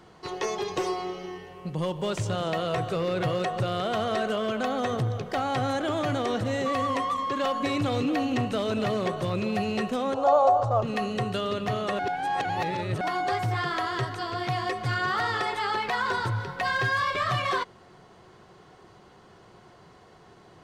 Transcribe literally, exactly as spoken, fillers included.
भवसागर तारण कारण हे रवि नंदन बंधन खंडन